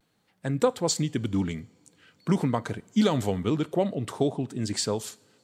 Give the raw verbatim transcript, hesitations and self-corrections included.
En dat was niet de bedoeling. Ploegenmakker Ilan van Wilder kwam ontgoocheld in zichzelf